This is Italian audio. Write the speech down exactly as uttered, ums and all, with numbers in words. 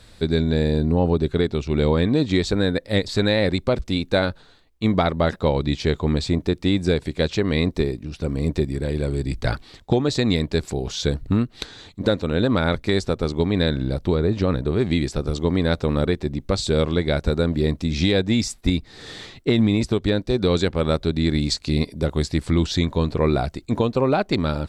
del nuovo decreto sulle O N G e se ne è, se ne è ripartita in barba al codice, come sintetizza efficacemente, giustamente direi la verità, come se niente fosse. Hm? Intanto nelle Marche è stata sgominata, la tua regione dove vivi, è stata sgominata una rete di passeur legata ad ambienti jihadisti e il ministro Piantedosi ha parlato di rischi da questi flussi incontrollati. Incontrollati ma